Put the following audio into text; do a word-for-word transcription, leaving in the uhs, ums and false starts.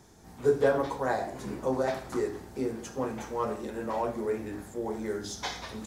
the Democrat elected in twenty twenty and inaugurated four years in